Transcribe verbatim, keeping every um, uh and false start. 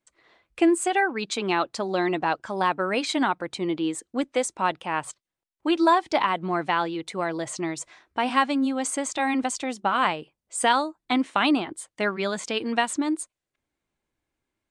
Consider reaching out to learn about collaboration opportunities with this podcast. We'd love to add more value to our listeners by having you assist our investors buy, sell, and finance their real estate investments.